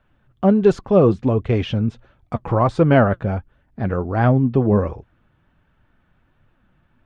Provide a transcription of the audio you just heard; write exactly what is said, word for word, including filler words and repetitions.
undisclosed locations across America and around the world.